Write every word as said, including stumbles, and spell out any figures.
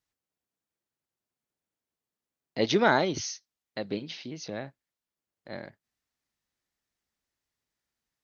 É demais. É bem difícil, é. É.